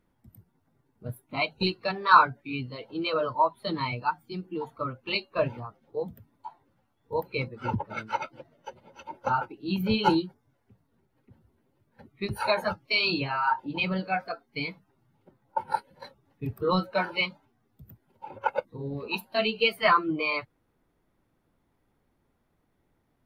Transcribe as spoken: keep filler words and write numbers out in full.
बस right click करना और फिर इधर इनेबल ऑप्शन आएगा, सिंपली उसके ऊपर क्लिक करके आपको ओके पे क्लिक करना। आप इजीली फिक्स कर सकते हैं या इनेबल कर सकते हैं, फिर क्लोज कर दें। तो इस तरीके से हमने